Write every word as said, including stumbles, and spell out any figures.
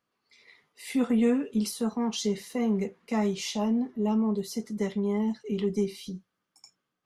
Furieux, il se rend chez Feng Kai-shan, l'amant de cette dernière, et le défie.